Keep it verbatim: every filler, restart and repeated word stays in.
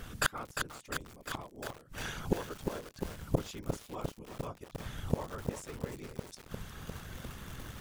constant stream of hot water, or her toilet, which she must flush with a bucket, or her hissing radiators.